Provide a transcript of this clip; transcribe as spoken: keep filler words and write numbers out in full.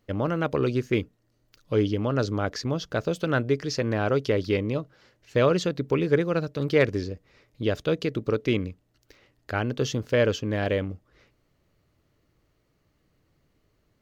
ηγεμόνα να απολογηθεί. Ο ηγεμόνας Μάξιμος, καθώς τον αντίκρισε νεαρό και αγένειο, θεώρησε ότι πολύ γρήγορα θα τον κέρδιζε, γι' αυτό και του προτείνει: «Κάνε το συμφέρον σου, νεαρέ μου.